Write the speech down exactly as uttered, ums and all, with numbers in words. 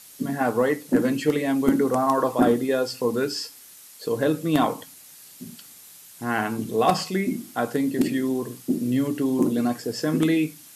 may have, right? Eventually, I'm going to run out of ideas for this. So help me out. And lastly, I think if you're new to Linux assembly,